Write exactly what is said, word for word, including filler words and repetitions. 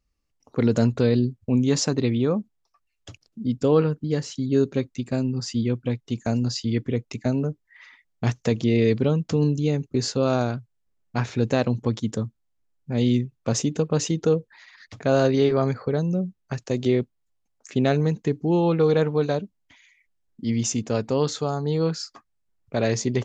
Por lo tanto, él un día se atrevió y todos los días siguió practicando, siguió practicando, siguió practicando, hasta que de pronto un día empezó a, a flotar un poquito. Ahí pasito a pasito, cada día iba mejorando hasta que finalmente pudo lograr volar y visitó a todos sus amigos para decirles